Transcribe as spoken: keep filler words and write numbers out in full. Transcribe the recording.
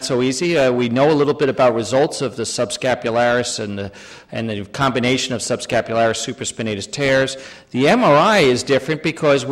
So easy. Uh, we know a little bit about results of the subscapularis and the, and the combination of subscapularis supraspinatus tears. The M R I is different because